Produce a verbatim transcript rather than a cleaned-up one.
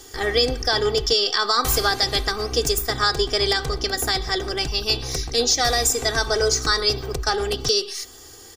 Rind colony के आवाम से वादा करता हूं कि जिस तरह दीगर इलाकों के मसाइल हल हो रहे हैं, इंशाअल्लाह इसी तरह बलोच खान रिंद कॉलोनी के